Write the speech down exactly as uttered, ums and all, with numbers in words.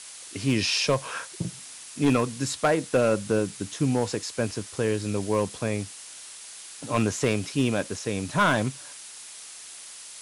he's show, you know, despite the, the, the two most expensive players in the world playing on the same team at the same time,